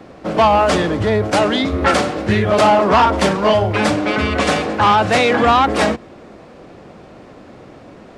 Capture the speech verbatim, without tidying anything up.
Bar in a gay Paris, people are rock and roll. Are they rockin'?